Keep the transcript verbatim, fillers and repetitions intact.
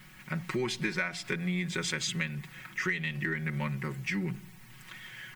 and post-disaster needs assessment training during the month of June.